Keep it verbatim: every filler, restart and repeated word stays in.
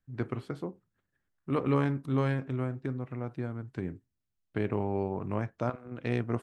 de proceso, lo, lo, en- lo en- lo entiendo relativamente bien, pero no es tan eh,